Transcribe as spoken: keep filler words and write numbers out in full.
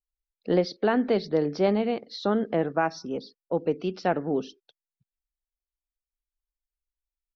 Les plantes del gènere són herbàcies o petits arbusts.